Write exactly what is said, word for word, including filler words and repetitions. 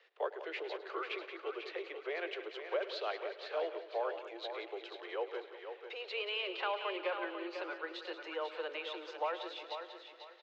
Park officials encouraging people to take advantage of its website until the park is able to reopen. P G and E and California Governor Newsom have reached a deal for the nation's largest